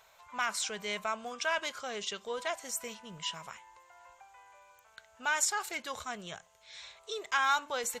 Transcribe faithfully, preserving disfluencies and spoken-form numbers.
مغز شده و منجر به کاهش قدرت ذهنی می شود. مصرف دخانیات این امر باعث